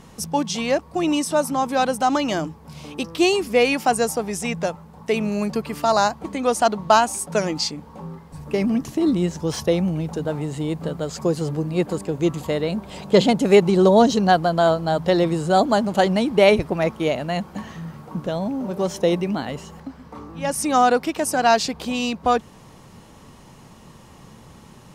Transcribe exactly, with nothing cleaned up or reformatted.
por dia, com início às nove horas da manhã. E quem veio fazer a sua visita tem muito o que falar e tem gostado bastante. Fiquei muito feliz, gostei muito da visita, das coisas bonitas que eu vi diferente, que a gente vê de longe na, na, na televisão, mas não faz nem ideia como é que é, né? Então, eu gostei demais. E a senhora, o que, que a senhora acha que pode